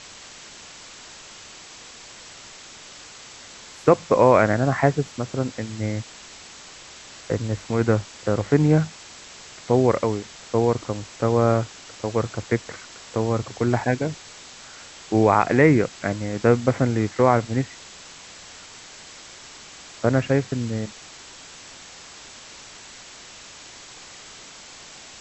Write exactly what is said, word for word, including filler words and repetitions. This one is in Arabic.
بالظبط اه، يعني انا حاسس مثلا ان ان اسمه ايه ده، رافينيا تطور قوي، تطور كمستوى، تطور كفكر، تطور ككل حاجه، وعقليه، يعني ده مثلا اللي يفرق على فينيسيوس. فانا شايف ان